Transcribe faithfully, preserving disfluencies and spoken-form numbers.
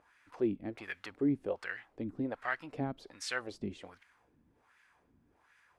Complete. Empty the debris filter, then clean the parking caps and service station with